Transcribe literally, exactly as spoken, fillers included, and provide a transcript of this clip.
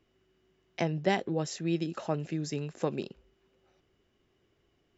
And that was really confusing for me.